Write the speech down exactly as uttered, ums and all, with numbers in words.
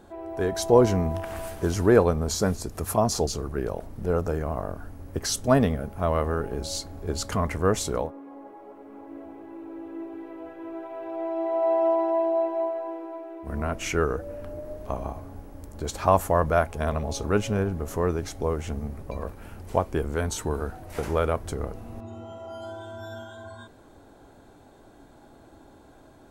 The explosion is real in the sense that the fossils are real. There they are. Explaining it, however, is, is controversial. We're not sure uh, just how far back animals originated before the explosion or what the events were that led up to it.